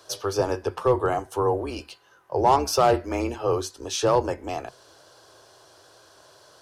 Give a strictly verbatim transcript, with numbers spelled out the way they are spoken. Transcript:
presented the program for a week alongside main host Michelle McManus.